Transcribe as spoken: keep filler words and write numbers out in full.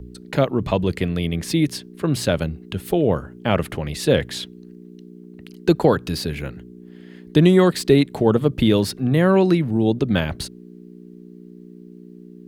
cut Republican-leaning seats from seven to four out of twenty-six. The court decision. The New York State Court of Appeals narrowly ruled the maps